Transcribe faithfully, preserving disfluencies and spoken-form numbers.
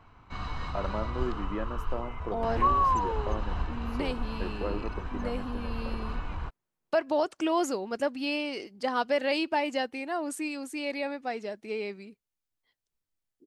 Armando y Viviana estaban prometidos y viajaban en नहीं नहीं पर बहुत क्लोज हो, मतलब ये जहाँ पे रही पाई जाती है ना, उसी उसी एरिया में पाई जाती है ये भी।